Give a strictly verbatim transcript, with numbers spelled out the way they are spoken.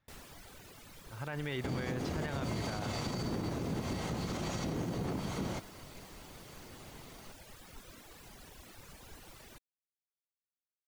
하나님의 이름을 찬양합니다.